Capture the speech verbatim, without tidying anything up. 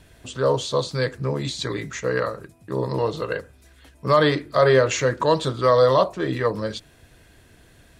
Mums ļaus sasniegt nu, izcilību šajā nozarē. Un arī, arī ar šai konceptuālajai Latviju, jo mēs